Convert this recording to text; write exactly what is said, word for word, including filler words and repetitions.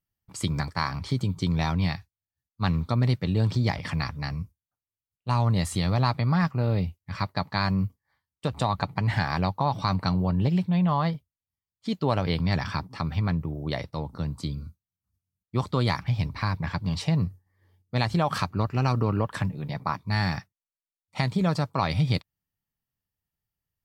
สิ่งต่างๆที่จริงๆแล้วเนี่ยมันก็ไม่ได้เป็นเรื่องที่ใหญ่ขนาดนั้นเราเนี่ยเสียเวลาไปมากเลยนะครับกับการจดจ่อกับปัญหาแล้วก็ความกังวลเล็กๆน้อยๆที่ตัวเราเองเนี่ยแหละครับทำให้มันดูใหญ่โตเกินจริงยกตัวอย่างให้เห็นภาพนะครับอย่างเช่นเวลาที่เราขับรถแล้วเราโดนรถคันอื่นเนี่ยปาดหน้าแทนที่เราจะปล่อยให้เหตุ